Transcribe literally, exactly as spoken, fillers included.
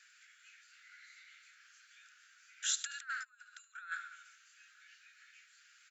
Что такое дура?